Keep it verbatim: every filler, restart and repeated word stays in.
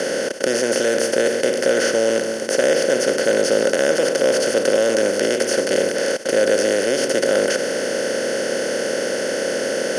dieses letzte Eckerl schon zeichnen zu können, sondern einfach darauf zu vertrauen, den Weg zu gehen, der, der sich richtig anspürt.